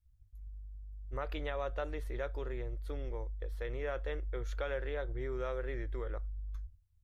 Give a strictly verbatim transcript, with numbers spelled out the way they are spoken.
Makina bat aldiz irakurri entzungo zenidaten Euskal Herriak bi udaberri dituela.